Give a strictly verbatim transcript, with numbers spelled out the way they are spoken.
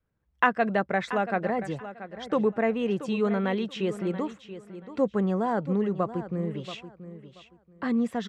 А когда прошла к ограде, чтобы проверить ее на наличие следов, то поняла одну любопытную вещь. Они сожгли